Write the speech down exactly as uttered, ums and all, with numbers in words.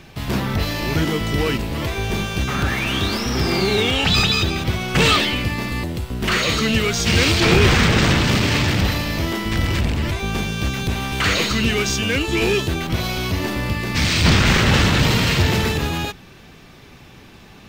俺が怖いのか。楽にはしねんぞ。楽にはしねんぞ。